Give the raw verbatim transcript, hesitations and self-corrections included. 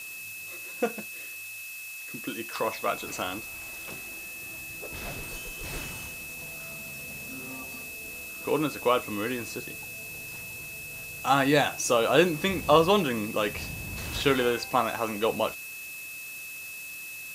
Completely crushed Ratchet's hand. Coordinates acquired from Meridian City. Ah, yeah, so I didn't think, I was wondering, like, surely this planet hasn't got much